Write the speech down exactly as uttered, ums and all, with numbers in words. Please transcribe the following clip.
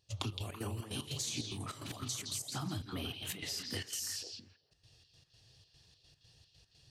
Glory awaits you once you summon me, Viscus.